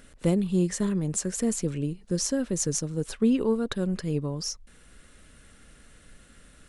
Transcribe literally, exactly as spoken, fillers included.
Then he examined successively the surfaces of the three overturned tables.